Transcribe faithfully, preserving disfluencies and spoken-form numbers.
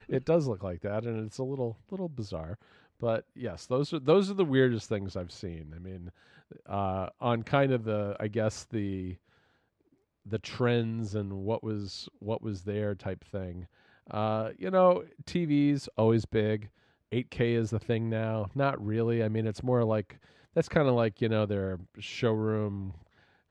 It does look like that, and it's a little little bizarre. But yes, those are those are the weirdest things I've seen. I mean, uh, on kind of the, I guess the the trends and what was what was there type thing. Uh, you know, T Vs always big. eight K is the thing now. Not really. I mean, it's more like that's kind of like, you know, their showroom